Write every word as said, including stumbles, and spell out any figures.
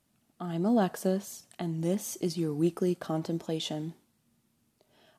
I'm Alexis, and this is your weekly contemplation.